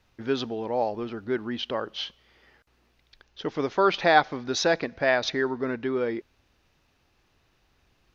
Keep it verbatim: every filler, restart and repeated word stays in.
visible at all. Those are good restarts. So for the first half of the second pass here, we're going to do a